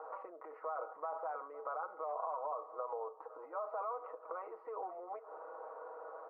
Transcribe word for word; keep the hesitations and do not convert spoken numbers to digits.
این کشور و سر میبرند را آغاز نمود. زیا سراج رئیس عمومی